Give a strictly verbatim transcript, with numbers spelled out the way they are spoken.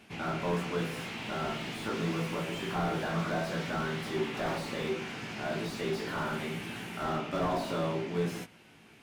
uh, both with uh, certainly with what the Chicago Democrats have done to devastate uh, the state's economy, uh, but also with